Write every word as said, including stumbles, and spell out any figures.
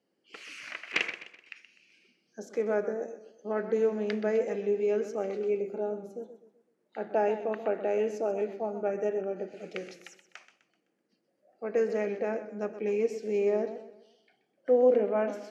इसके बाद what do you mean by alluvial soil, ये लिख रहा है answer, a type of fertile soil formed by the river deposits. What is delta, the place where two rivers